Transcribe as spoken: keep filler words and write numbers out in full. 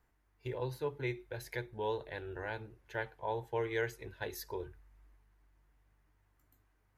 He also played basketball and ran track all four years in high school.